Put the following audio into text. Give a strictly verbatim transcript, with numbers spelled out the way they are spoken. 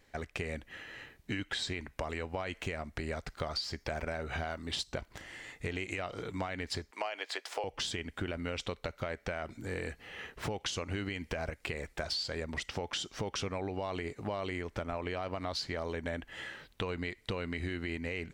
jälkeen yksin paljon vaikeampi jatkaa sitä räyhäämistä. Eli ja mainitsit, mainitsit Foxin, kyllä myös totta kai tämä Fox on hyvin tärkeä tässä, ja musta Fox, Fox on ollut vaali, vaali-iltana, oli aivan asiallinen, toimi, toimi hyvin, ei,